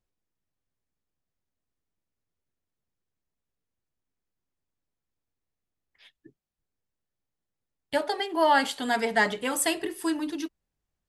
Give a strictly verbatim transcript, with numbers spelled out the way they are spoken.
Eu também gosto, na verdade. Eu sempre fui muito de